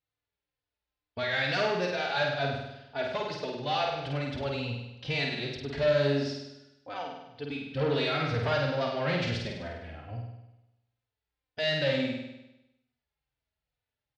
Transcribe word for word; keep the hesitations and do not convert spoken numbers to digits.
Like I know that I've I've I've focused a lot on the twenty twenty candidates because, well, to be totally honest, I find them a lot more interesting right now. And they